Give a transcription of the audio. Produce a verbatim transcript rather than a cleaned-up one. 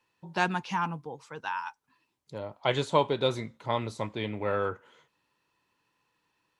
them accountable for that. Yeah, I just hope it doesn't come to something where